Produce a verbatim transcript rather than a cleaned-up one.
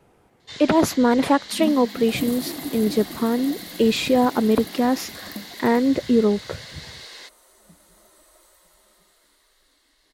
It has manufacturing operations in Japan, Asia, Americas, and Europe.